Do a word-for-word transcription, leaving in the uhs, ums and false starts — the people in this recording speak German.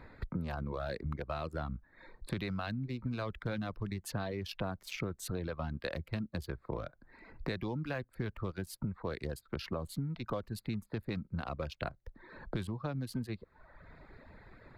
fünften Januar im Gewahrsam. Zu dem Mann liegen laut Kölner Polizei staatsschutzrelevante Erkenntnisse vor. Der Dom bleibt für Touristen vorerst geschlossen, die Gottesdienste finden aber statt. Besucher müssen sich